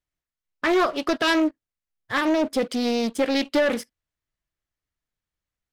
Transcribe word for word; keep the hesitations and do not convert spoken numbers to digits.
Ayo ikutan anu jadi cheerleader.